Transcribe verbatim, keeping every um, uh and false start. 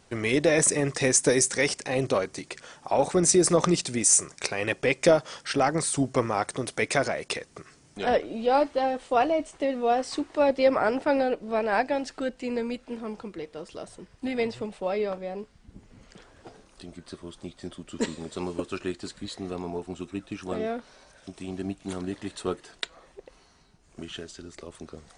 Die Resümee der S N-Tester ist recht eindeutig, auch wenn sie es noch nicht wissen. Kleine Bäcker schlagen Supermarkt- und Bäckereiketten. Ja. Äh, ja, der vorletzte war super, die am Anfang waren auch ganz gut, die in der Mitte haben komplett auslassen. Wie wenn es vom Vorjahr wären. Dem gibt es ja fast nichts hinzuzufügen. Jetzt haben wir fast ein schlechtes Gewissen, weil wir am Anfang so kritisch waren. Ja. Und die in der Mitte haben wirklich gezeigt, wie scheiße das laufen kann.